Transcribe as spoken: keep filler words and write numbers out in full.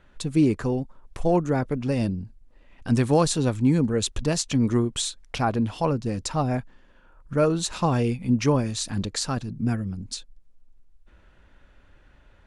to vehicle poured rapidly in, and the voices of numerous pedestrian groups clad in holiday attire rose high in joyous and excited merriment.